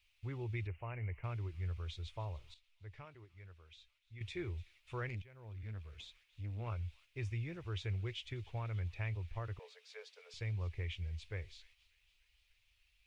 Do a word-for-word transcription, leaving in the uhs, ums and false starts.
We will be defining the conduit universe as follows. The conduit universe, U two, for any general universe, U one, is the universe in which two quantum entangled particles exist in the same location in space.